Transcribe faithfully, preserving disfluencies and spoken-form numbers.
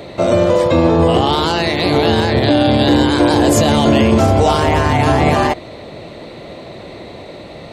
Tell me why I